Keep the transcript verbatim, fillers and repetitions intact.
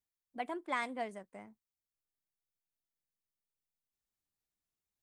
But हम plan कर सकते हैं।